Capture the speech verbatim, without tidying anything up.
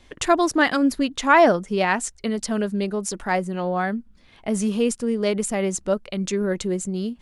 "What troubles my own sweet child?" he asked, in a tone of mingled surprise and alarm, as he hastily laid aside his book and drew her to his knee.